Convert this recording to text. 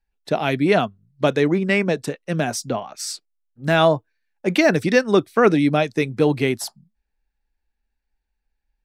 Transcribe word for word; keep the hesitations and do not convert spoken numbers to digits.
to I B M, but they rename it to M S DOS. Now, again, if you didn't look further, you might think Bill Gates